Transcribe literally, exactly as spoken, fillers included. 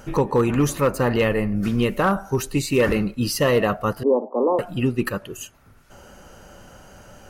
Mexikoko ilustratzailearen bineta justiziaren izaera patriarkala irudikatuz.